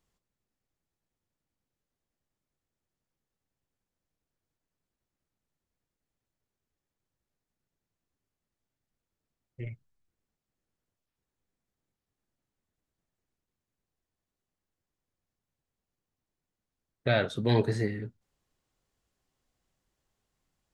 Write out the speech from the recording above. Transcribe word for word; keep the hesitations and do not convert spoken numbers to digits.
Sí. Claro, supongo que sí.